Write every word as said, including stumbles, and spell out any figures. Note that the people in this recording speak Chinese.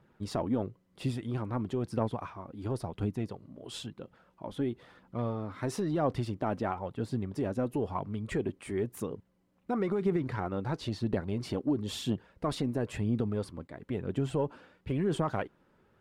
你少用，其实银行他们就会知道说啊，以后少推这种模式的。好，所以呃还是要提醒大家哈，就是你们自己还是要做好明确的抉择。那玫瑰 Giving 卡呢，它其实两年前问世到现在权益都没有什么改变的，就是说平日刷卡